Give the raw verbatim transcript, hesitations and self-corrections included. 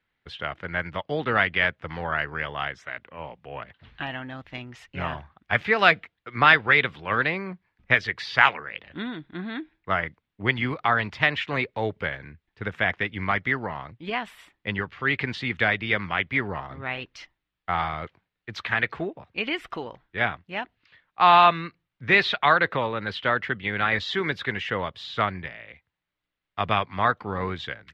stuff. And then the older I get, the more I realize that, oh, boy. I don't know things. Yeah. No. I feel like my rate of learning has accelerated. Mm, mm-hmm. Like, when you are intentionally open to the fact that you might be wrong. Yes. And your preconceived idea might be wrong. Right. Uh, it's kind of cool. It is cool. Yeah. Yep. Um, this article in the Star Tribune, I assume it's going to show up Sunday, about Mark Rosen.